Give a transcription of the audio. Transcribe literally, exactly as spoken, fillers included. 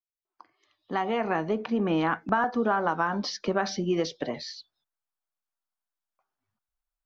La Guerra de Crimea va aturar l'avanç que va seguir després.